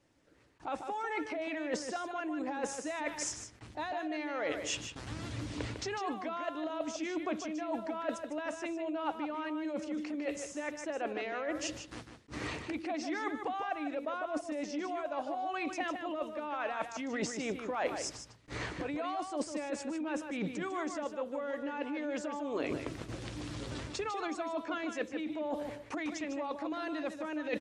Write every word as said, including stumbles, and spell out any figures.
A fornicator is someone who has sex at a marriage. Do you know God loves you, but you know God's blessing will not be on you if you commit sex at a marriage? Because your body, the Bible says, you are the holy temple of God after you receive Christ. But he also says we must be doers of the word, not hearers only. Do you know there's all kinds of people preaching, well, come on to the front of the